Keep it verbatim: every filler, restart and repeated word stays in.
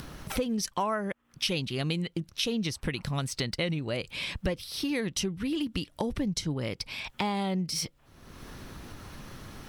things are changing. I mean, change is pretty constant anyway. But here, to really be open to it and